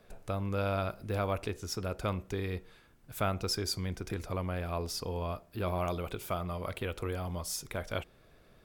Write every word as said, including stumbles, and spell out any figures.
Utan det, det har varit lite sådär töntig fantasy som inte tilltalar mig alls, och jag har aldrig varit ett fan av Akira Toriyamas karaktär.